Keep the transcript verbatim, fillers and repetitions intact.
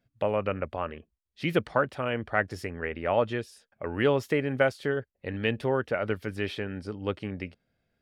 Baladandapani. She's a part-time practicing radiologist, a real estate investor, and mentor to other physicians looking to